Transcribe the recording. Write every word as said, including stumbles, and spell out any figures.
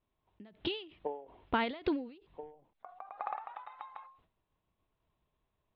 नक्की? हो. पाहिलाय तू मूवी? हो.